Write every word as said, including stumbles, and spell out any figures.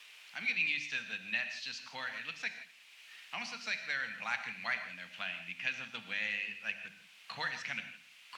I'm getting used to the Nets just court. It looks like, almost looks like they're in black and white when they're playing because of the way, like the court is kind of